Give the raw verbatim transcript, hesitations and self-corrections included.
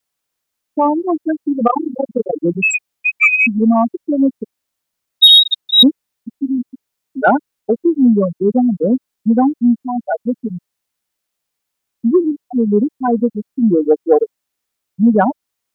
Şu anda uçak bir var. Burada görüş. yirmi altı kilometre. iki bin yılında otuz milyon ödemede güven inşaat adresi. Bu ülkeleri kaydetsin diye yapıyoruz. Miras,